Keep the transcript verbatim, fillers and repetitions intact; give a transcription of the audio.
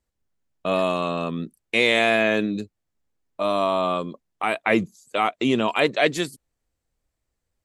Um, and um, I, I, I, you know, I, I just